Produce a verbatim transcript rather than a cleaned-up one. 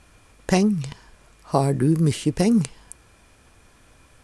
Peng, har du mykje peng?